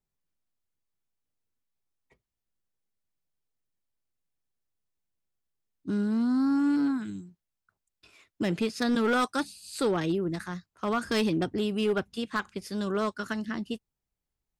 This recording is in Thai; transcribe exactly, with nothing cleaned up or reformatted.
อืมเหมือนพิษณุโลกก็สวยอยู่นะคะเพราะว่าเคยเห็นแบบรีวิวแบบที่พักพิษณุโลกก็ค่อนข้างที่